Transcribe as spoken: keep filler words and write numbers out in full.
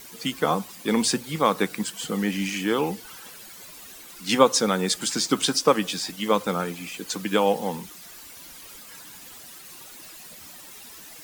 týkat, jenom se dívat, jakým způsobem Ježíš žil, dívat se na něj. Zkuste si to představit, že se díváte na Ježíše, co by dělal on.